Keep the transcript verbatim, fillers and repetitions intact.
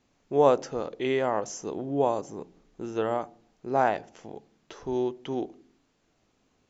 What else was there left to do?